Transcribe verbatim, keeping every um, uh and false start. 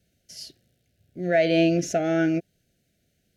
writing songs.